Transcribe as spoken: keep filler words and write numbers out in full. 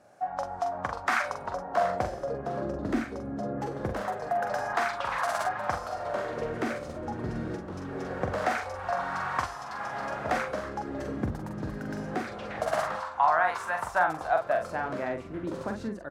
Alright, so that sums up that sound, guys. If you have any questions or